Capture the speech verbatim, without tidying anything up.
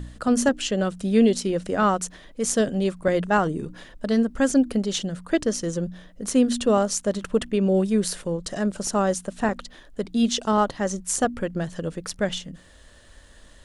conception of the unity of the arts is certainly of great value, but in the present condition of criticism, it seems to us that it would be more useful to emphasize the fact that each art has its separate method of expression.